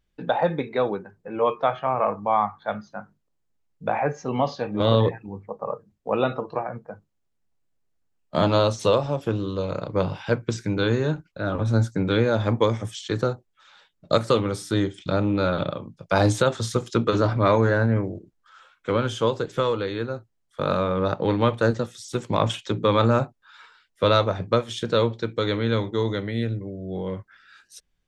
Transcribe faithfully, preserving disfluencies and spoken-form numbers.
بحب الجو ده اللي هو بتاع شهر أربعة خمسة. بحس المصيف بيكون اه، حلو الفترة دي، ولا أنت بتروح إمتى؟ انا الصراحه في ال... بحب اسكندريه، يعني مثلا اسكندريه احب اروحها في الشتاء اكتر من الصيف، لان بحسها في الصيف تبقى زحمه قوي يعني، وكمان الشواطئ فيها قليله. ف... والميه بتاعتها في الصيف ما اعرفش بتبقى مالها. فلا بحبها في الشتاء قوي، بتبقى جميله والجو جميل.